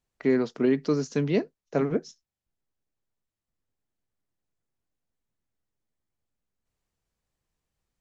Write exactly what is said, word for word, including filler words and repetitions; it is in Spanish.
que los proyectos estén bien, tal vez.